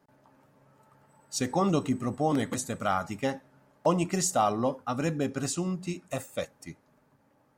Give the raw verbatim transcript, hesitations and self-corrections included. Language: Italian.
Secondo chi propone queste pratiche, ogni cristallo avrebbe presunti effetti.